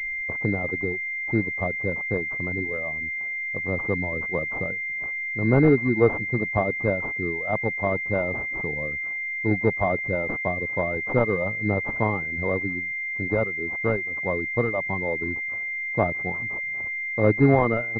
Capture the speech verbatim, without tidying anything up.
to navigate to the podcast page from anywhere on Professor Amar's website. Now, many of you listen to the podcast through Apple Podcasts or Google Podcasts, Spotify, et cetera, and that's fine. However you can get it is great. That's why we put it up on all these platforms. But I do want to